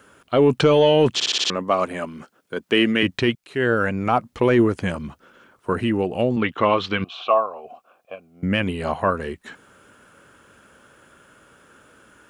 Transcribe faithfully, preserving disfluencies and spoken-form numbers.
I will tell all about him, that they may take care and not play with him, for he will only cause them sorrow and many a heartache.